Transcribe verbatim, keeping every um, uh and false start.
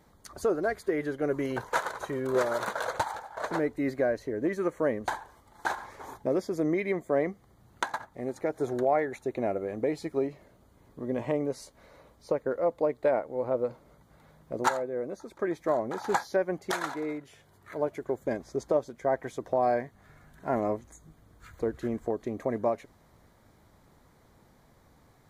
So the next stage is going to be to, uh, to make these guys here. These are the frames. Now this is a medium frame, and it's got this wire sticking out of it. And basically, we're going to hang this sucker up like that. We'll have a, have the wire there. And this is pretty strong. This is seventeen gauge electrical fence. This stuff's at Tractor Supply. I don't know, thirteen, fourteen, twenty bucks.